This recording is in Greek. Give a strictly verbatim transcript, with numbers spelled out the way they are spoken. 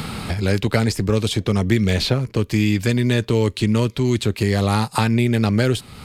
Δηλαδή του κάνει την πρόταση το να μπει μέσα, το ότι δεν είναι το κοινό του, it's okay, αλλά αν είναι ένα μέρος